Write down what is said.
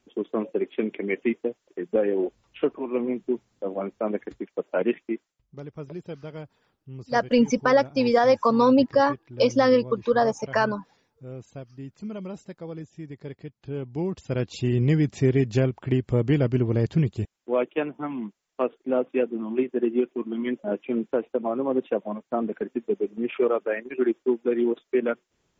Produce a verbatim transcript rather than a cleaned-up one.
خصوصا سلیکشن کمیټې ته دا یو ښه ټورنمنټ د افغانستان د کرکټ په تاریخ کې. La principal actividad económica es la agricultura de secano. څومره مرسته کولی شي د کرکټ بورډ سره چې نوې څېرې جلب کړي په بېلابېلو ولایتونو کې؟ واقعا هم فرست کلاس یا د لومړۍ درجې ټورنمنټ چې تاسو ته معلومه ده چې افغانستان د کرکټ د بدني شورا دایمي غړیتوب لري اوس فعلا